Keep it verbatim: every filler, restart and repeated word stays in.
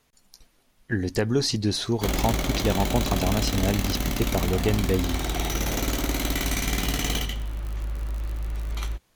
Le tableau ci-dessous reprend toutes les rencontres internationales disputées par Logan Bailly.